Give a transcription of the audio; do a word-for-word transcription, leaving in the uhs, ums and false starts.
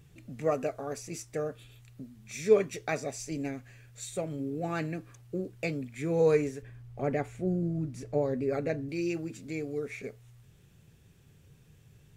brother or sister, judge as a sinner someone who enjoys other foods or the other day which they worship.